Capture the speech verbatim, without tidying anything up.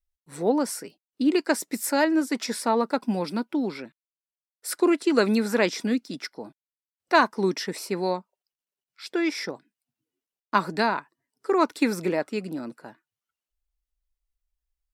Волосы Илика специально зачесала как можно туже. Скрутила в невзрачную кичку. Так лучше всего. Что еще? Ах да, кроткий взгляд ягненка.